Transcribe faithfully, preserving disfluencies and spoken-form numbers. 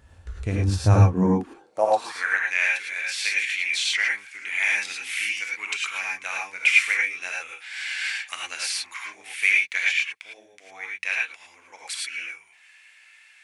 Getting the top rope. All of her had to add safety and strength through the hands and feet that would climb down that frail ladder, unless some cruel fate dashed the poor boy dead upon the rocks below.